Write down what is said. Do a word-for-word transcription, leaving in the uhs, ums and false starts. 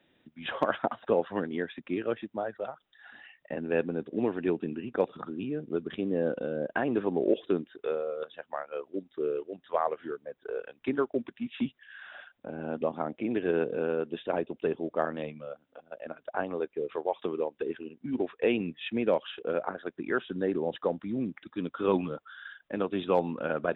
een bizar aantal voor een eerste keer als je het mij vraagt. En we hebben het onderverdeeld in drie categorieën. We beginnen uh, einde van de ochtend, uh, zeg maar uh, rond, uh, rond twaalf uur met uh, een kindercompetitie. Uh, dan gaan kinderen uh, de strijd op tegen elkaar nemen. Uh, en uiteindelijk uh, verwachten we dan tegen een uur of één 's middags uh, eigenlijk de eerste Nederlands kampioen te kunnen kronen. En dat is dan uh, bij